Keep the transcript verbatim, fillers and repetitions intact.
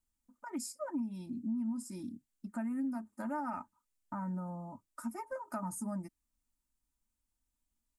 やっぱりシドニーにもし行かれるんだったら、あの、カフェ文化がすごいんです。